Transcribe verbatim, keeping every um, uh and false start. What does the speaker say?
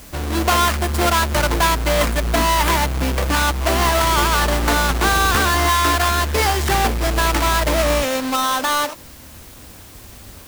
बात थोड़ा करता तेज पै पिठा पे वार ना यारा के शौक ना मारे माड़ा